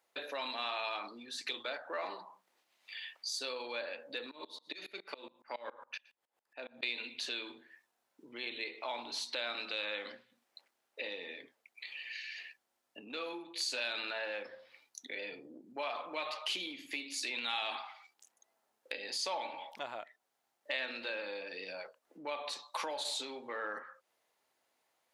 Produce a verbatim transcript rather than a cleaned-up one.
From a musical background, so uh, the most difficult part have been to really understand uh, uh, notes and uh, uh, what what key fits in a, a song, uh-huh. and uh, yeah, what crossover